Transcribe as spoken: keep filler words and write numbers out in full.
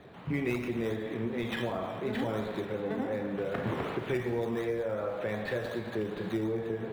unique in, their, in each one. Each mm-hmm. one is different, mm-hmm. and uh, the people on there are fantastic to, to deal with.